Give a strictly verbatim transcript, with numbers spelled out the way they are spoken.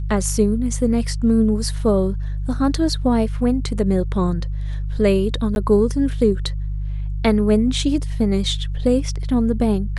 As soon as the next moon was full, the hunter's wife went to the mill pond, played on a golden flute, and when she had finished, placed it on the bank